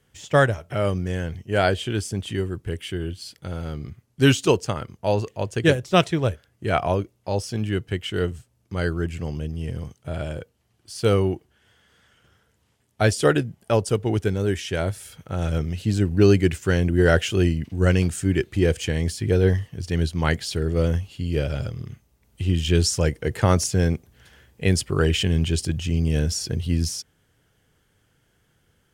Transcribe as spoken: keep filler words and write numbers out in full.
start out? Oh man. Yeah. I should have sent you over pictures. Um, there's still time. I'll, I'll take Yeah. A, it's not too late. Yeah. I'll, I'll send you a picture of my original menu. Uh, so I started El Topo with another chef. Um, he's a really good friend. We were actually running food at P F Chang's together. His name is Mike Serva. He, um, he's just like a constant inspiration and just a genius. And he's,